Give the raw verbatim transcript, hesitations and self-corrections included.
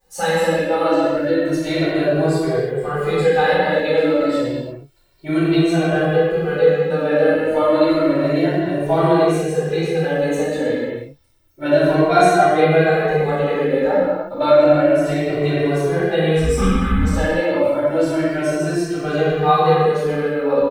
Science and technology predict the state of the atmosphere for a future time at a given location. Human beings have attempted to predict the weather informally for millennia and formally since at least the nineteenth century. Weather forecasts are made by collecting quantitative data about the current state of the atmosphere and using understanding of atmospheric processes to project how the atmosphere will evolve.